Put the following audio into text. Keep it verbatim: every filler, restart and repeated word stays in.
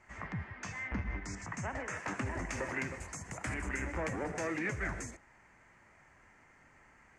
Det blir, det blir för att vara livet.